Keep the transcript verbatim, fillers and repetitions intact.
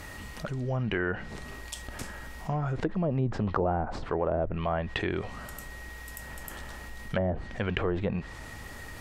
I wonder... Oh, I think I might need some glass for what I have in mind, too. Man, inventory's getting